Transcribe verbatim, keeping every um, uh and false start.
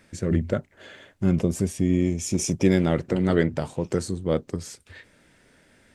es ahorita. Entonces sí, sí, sí tienen ahorita una ventajota esos vatos.